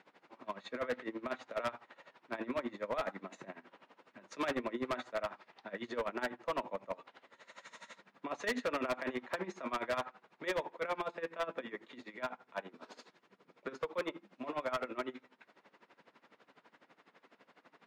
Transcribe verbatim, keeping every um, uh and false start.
調べてみましたら何も異常はありません。妻にも言いましたら異常はないとのこと。まあ、聖書の中に神様が目をくらませたという記事があります。でそこに物があるのに